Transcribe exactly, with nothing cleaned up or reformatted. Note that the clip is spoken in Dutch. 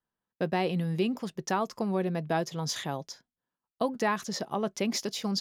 waarbij in hun winkels betaald kon worden met buitenlands geld. Ook daagden ze alle tankstations